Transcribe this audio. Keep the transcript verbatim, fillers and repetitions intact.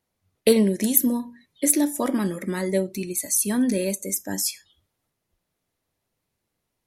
El nudismo es la forma normal de utilización de este espacio.